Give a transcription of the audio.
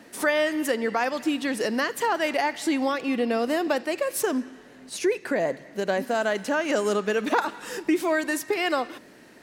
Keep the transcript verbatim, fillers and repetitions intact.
friends and your Bible teachers, and that's how they'd actually want you to know them, but they got some street cred that I thought I'd tell you a little bit about before this panel.